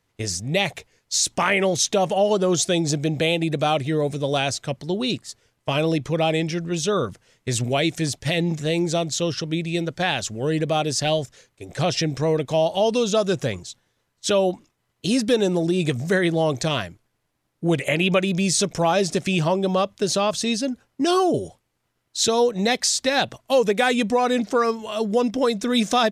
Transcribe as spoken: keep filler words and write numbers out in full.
his neck, spinal stuff, all of those things have been bandied about here over the last couple of weeks. Finally put on injured reserve. His wife has penned things on social media in the past, worried about his health, concussion protocol, all those other things. So he's been in the league a very long time. Would anybody be surprised if he hung him up this offseason? No. So next step. Oh, the guy you brought in for a, a one point three five